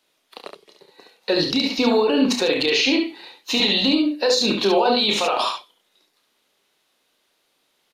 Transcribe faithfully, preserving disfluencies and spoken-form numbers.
Ldit tiwwura n tfergacin, tilelli ad sen-tuɣal yifrax.